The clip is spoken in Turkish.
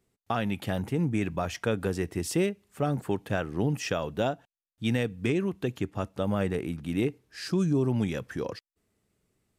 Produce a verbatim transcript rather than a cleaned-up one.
Aynı kentin bir başka gazetesi Frankfurter Rundschau'da yine Beyrut'taki patlamayla ilgili şu yorumu yapıyor.